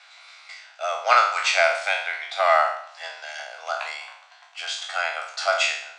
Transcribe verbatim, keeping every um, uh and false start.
uh, one of which had a Fender guitar in there, and let me just kind of touch it and